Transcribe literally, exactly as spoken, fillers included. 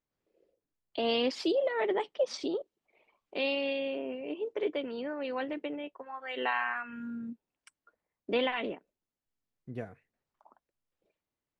Eh, sí, la verdad es que sí. Eh, es entretenido, igual depende como de la, mm, del área. Ya.